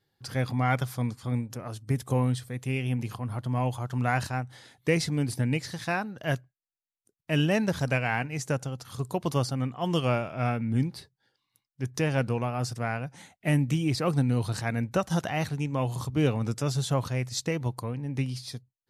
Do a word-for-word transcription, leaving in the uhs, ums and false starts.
regelmatig van, van als bitcoins of Ethereum die gewoon hard omhoog, hard omlaag gaan. Deze munt is naar niks gegaan. Het ellendige daaraan is dat er het gekoppeld was aan een andere uh, munt. De Terra-dollar als het ware. En die is ook naar nul gegaan. En dat had eigenlijk niet mogen gebeuren. Want het was een zogeheten stablecoin. En die